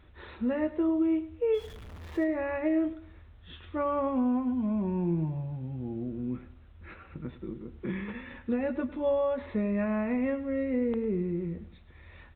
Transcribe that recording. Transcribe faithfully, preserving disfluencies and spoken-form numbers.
Let the weak say I am strong. That's stupid. Let the poor say I am rich.